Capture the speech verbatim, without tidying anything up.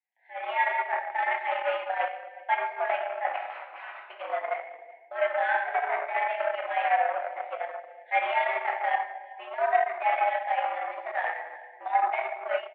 ഹരിയാന സംസ്ഥാന ഹൈവേയുമായി പഞ്ചകുളയിൽ സംയോജിപ്പിക്കുന്നതിന് ഒരു വാഹന സഞ്ചാരയോഗ്യമായ റോഡ് സഹിതം ഹരിയാന സർക്കാർ വിനോദസഞ്ചാരികൾക്കായി നിർമ്മിച്ചതാണ് മൗണ്ടൻ ക്വയിൽ.